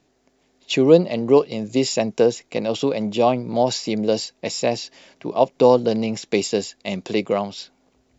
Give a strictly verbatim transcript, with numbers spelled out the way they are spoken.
children enrolled in these centres can also enjoy more seamless access to outdoor learning spaces and playgrounds